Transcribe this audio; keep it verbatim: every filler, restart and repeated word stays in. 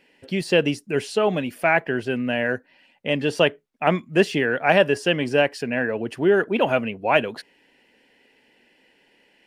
Like you said, these there's so many factors in there. And just like I'm this year, I had the same exact scenario, which we're we don't have any white oaks.